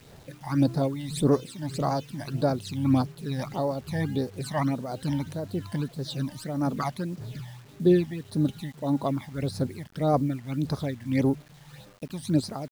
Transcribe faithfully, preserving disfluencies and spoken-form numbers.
عمتاوي سرع سنسرعات معدال سينمات عواتها بإسران أربعة لكاتيت كلتسعين إسران أربعة ببيت تمرتي قوانقا محبر السب إرتراب ملبرن تخايد نيرو اتو سنسرعات